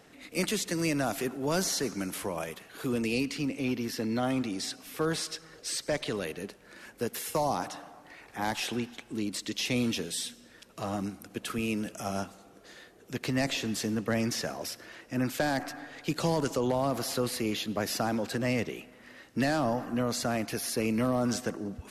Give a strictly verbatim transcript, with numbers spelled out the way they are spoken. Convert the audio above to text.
Interestingly enough, it was Sigmund Freud who in the eighteen eighties and nineties first speculated that thought actually leads to changes um, between uh, the connections in the brain cells. And in fact, he called it the law of association by simultaneity. Now, neuroscientists say neurons that